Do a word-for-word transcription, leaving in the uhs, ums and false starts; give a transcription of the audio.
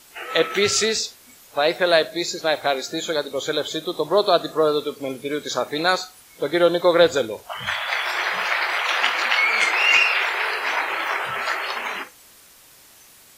Επίσης, θα ήθελα επίσης να ευχαριστήσω για την προσέλευσή του τον πρώτο αντιπρόεδρο του Επιμελητηρίου της Αθήνας, τον κύριο Νίκο Γρέτζελο.